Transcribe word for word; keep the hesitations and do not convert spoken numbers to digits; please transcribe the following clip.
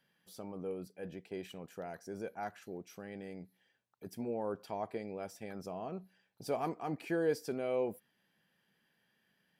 some of those educational tracks? Is it actual training? It's more talking, less hands-on. So I'm I'm curious to know